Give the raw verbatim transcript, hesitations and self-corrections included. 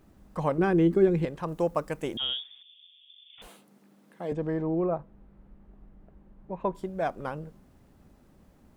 ก่อนหน้านี้ก็ยังเห็นทำตัวปกติใครจะไปรู้ล่ะว่าเขาคิดแบบนั้น